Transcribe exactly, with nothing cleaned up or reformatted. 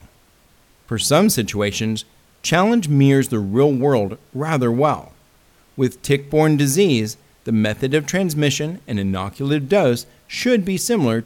For some situations, challenge mirrors the real world rather well. With tick-borne disease, the method of transmission and inoculative dose should be similar